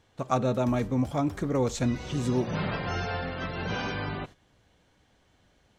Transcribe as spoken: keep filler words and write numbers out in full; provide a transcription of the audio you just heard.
ተቀዳዳማይ ብምዃን ክብረ ወሰን ሒዙ